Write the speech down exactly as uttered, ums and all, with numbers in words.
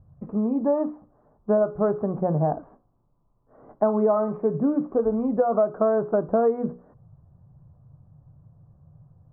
midas that a person can have. And we are introduced to the midah of hakaras hatov